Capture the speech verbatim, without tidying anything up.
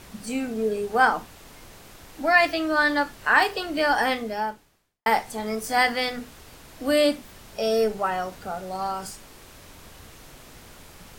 do really well. Where I think they'll end up, I think they'll end up at ten and seven with a wild card loss.